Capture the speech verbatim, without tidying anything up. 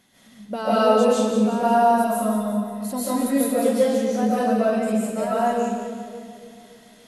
Bah ouais, je connais pas, enfin, sans plus quoi dire, je joue pas dans le et cetera.